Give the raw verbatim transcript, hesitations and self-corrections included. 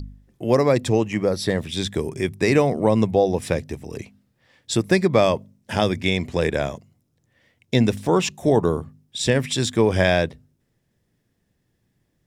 what have I told you about San Francisco? If they don't run the ball effectively, so think about how the game played out. In the first quarter, San Francisco had